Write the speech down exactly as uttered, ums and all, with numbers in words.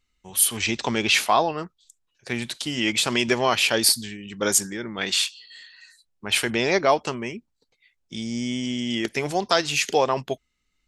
o sujeito como eles falam, né? Acredito que eles também devam achar isso de, de brasileiro, mas, mas foi bem legal também. E eu tenho vontade de explorar um pouco